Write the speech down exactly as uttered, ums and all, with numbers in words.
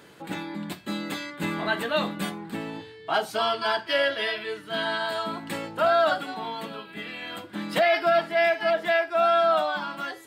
Vamos lá de novo. Passou na televisão, todo mundo viu. Chegou, chegou, chegou.